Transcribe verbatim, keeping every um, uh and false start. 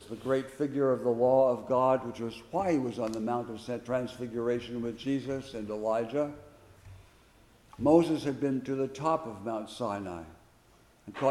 the great figure of the law of God, which was why he was on the Mount of Transfiguration with Jesus and Elijah. Moses had been to the top of Mount Sinai and caught